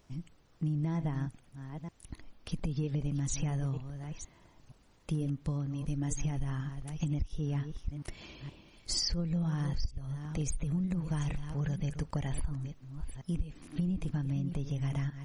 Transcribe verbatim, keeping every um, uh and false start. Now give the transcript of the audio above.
ni nada que te lleve demasiado tiempo ni demasiada energía. Solo hazlo desde un lugar puro de tu corazón y definitivamente llegará.